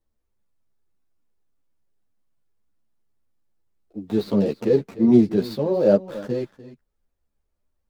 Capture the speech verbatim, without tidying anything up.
deux cents et quelques, mille deux cents, et après,